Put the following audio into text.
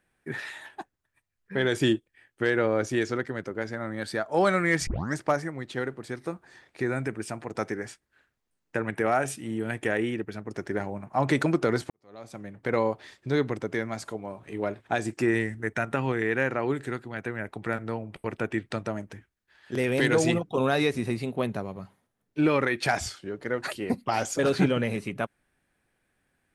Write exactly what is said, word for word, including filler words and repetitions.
Pero sí, pero sí, eso es lo que me toca hacer en la universidad. O en la universidad, un espacio muy chévere, por cierto, que es donde te prestan portátiles. Realmente vas y uno se queda ahí y le prestan portátiles a uno. Aunque hay computadores por todos lados también, pero siento que el portátil es más cómodo, igual. Así que de tanta jodedera de Raúl, creo que me voy a terminar comprando un portátil tontamente. Le Pero vendo uno sí, con una dieciséis cincuenta, papá. lo rechazo. Yo creo que paso. Pero si lo necesita